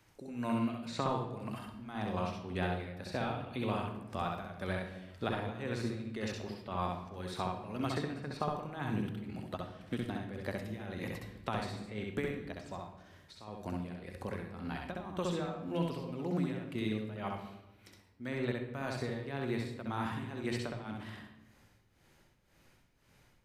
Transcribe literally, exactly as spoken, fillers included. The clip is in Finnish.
kunnon saukun mäenlaskun jälkeen. Se ilahduttaa, että ajattelee lähellä Helsingin keskustaa voi saukun. Olen mä sen, sen saukun nähnytkin, mutta nyt näin pelkät jäljet, tai siis ei pelkät, vaan saukon jäljet korjataan näin. Tämä on tosiaan Luonto-Suomen lumijälki-ilta ja meille pääsee jäljestämään, jäljestämään